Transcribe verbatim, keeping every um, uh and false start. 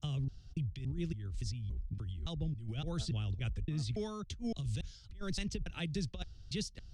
a really big, really your fizzy for you album, new Horse Wild got the dizzy or two of the parents sent it, but I just, but just.